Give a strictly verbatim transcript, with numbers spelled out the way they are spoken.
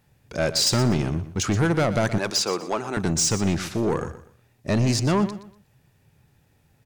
at Sirmium, which we heard about back in episode one hundred seventy-four, and he's known